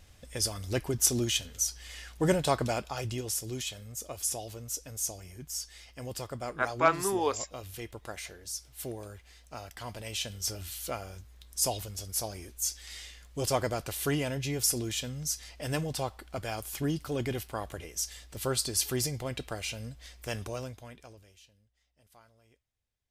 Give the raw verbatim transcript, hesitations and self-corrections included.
is on liquid solutions. We're going to talk about ideal solutions of solvents and solutes, and we'll talk about Raoult's law of vapor pressures for uh, combinations of uh, solvents and solutes. We'll talk about the free energy of solutions, and then we'll talk about three colligative properties. The first is freezing point depression, then boiling point elevation.